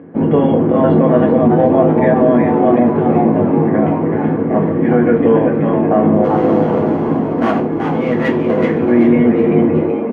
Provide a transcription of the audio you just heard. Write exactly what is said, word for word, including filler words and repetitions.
本当私と同じこのフォーマル系のエンジニアがいろいろとあの家で エスブイ に